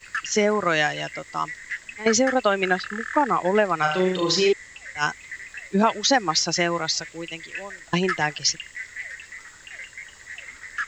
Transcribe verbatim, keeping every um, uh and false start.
seuroja ja tota, näin seuratoiminnassa mukana olevana tuntuu siltä, että yhä useammassa seurassa kuitenkin on vähintäänkin sit